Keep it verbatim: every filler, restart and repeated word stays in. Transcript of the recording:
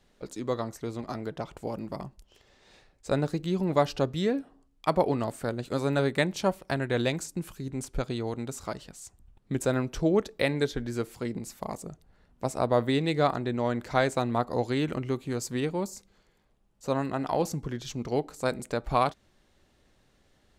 als Übergangslösung angedacht worden war. Seine Regierung war stabil, aber unauffällig und seine Regentschaft eine der längsten Friedensperioden des Reiches. Mit seinem Tod endete diese Friedensphase, was aber weniger an den neuen Kaisern Mark Aurel und Lucius Verus, sondern an außenpolitischem Druck seitens der Parther